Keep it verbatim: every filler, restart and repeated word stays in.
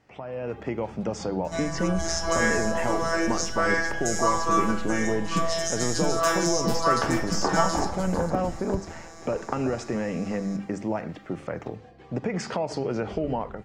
Player, the pig often does so while eating, something that isn't helped much by his poor grasp of the English language. As a result, it's probably one of the state people's smartest opponent on the battlefield, but underestimating him is likely to prove fatal. The Pig's Castle is a hallmark of